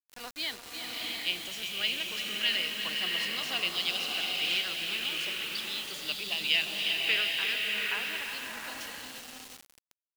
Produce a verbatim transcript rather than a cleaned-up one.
Se los bien. Entonces no hay la costumbre de, por ejemplo, si uno sale, no lleva su cartera, lo que no, no, sus espejitos, su lápiz labial, pero a ver, a ver,